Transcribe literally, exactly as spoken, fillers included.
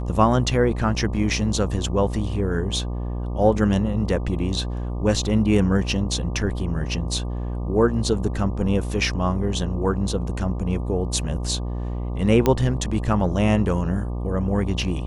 The voluntary contributions of his wealthy hearers, aldermen and deputies, West India merchants and Turkey merchants, wardens of the Company of Fishmongers and wardens of the Company of Goldsmiths, enabled him to become a landowner or a mortgagee.